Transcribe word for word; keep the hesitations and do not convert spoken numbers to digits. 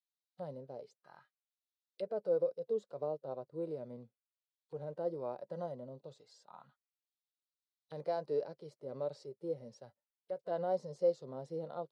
Nainen väistää. Epätoivo ja tuska valtaavat Williamin, kun hän tajuaa, että nainen on tosissaan. Hän kääntyy äkisti ja marssii tiehensä, jättää naisen seisomaan siihen